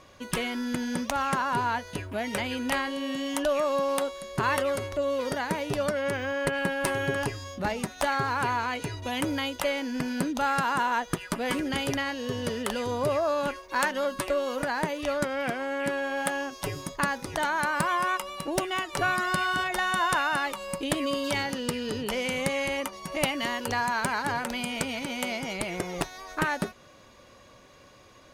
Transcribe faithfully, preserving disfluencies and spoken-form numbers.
தென்பால் வெண்ணை நல்லூர் அருட்டுறையுள் வைத்தாய் வெண்ணை தென்பால் வெண்ணை நல்லூர் அருட்டுறையுள் அத்தா உனக்காளாய் இனியல்லேன் எனலாமே